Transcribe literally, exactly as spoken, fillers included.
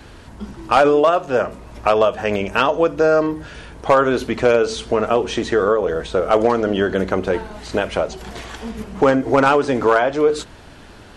I love them. I love hanging out with them. Part of it is because when, oh, she's here earlier, so I warned them you're going to come take snapshots. When when I was in graduate school,